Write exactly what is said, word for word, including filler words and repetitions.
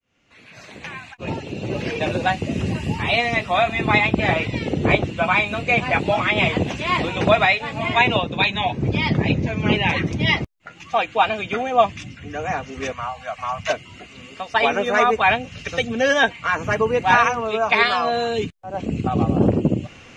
Chào được đây. Hãy khỏi mấy bay anh chơi. Hãy tụi bay nó cái chặt bom anh này. Tụi tụi bay không bay nổ tụi bay nổ. Hãy chơi may này. Hỏi quả nó hơi dú mấy không? Đó cái là vụ việc màu việc màu thật. Không say như màu quả nó tinh nữa. À say bố biết cá. Cá ơi. Bảo bảo.